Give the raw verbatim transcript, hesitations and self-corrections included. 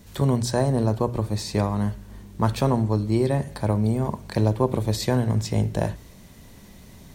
Tu non sei nella tua professione, ma ciò non vuol dire, caro mio, che la tua professione non sia in te.